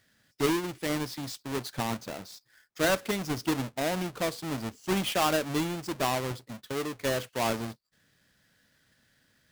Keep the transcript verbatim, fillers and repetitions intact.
daily fantasy sports contests. DraftKings is giving all new customers a free shot at millions of dollars in total cash prizes